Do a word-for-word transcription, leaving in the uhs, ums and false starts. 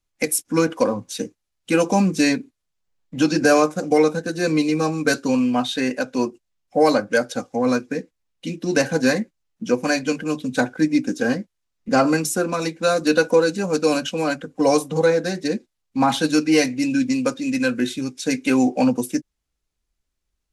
Exploit করা হচ্ছে। কিরকম যে যদি দেওয়া থা- বলা থাকে যে মিনিমাম বেতন মাসে এত হওয়া লাগবে, আচ্ছা হওয়া লাগবে, কিন্তু দেখা যায় যখন একজনকে নতুন চাকরি দিতে চায়, গার্মেন্টস এর মালিকরা যেটা করে যে হয়তো অনেক সময় একটা ক্লজ ধরায় দেয় যে মাসে যদি একদিন দুই দিন বা তিন দিনের বেশি হচ্ছে কেউ অনুপস্থিত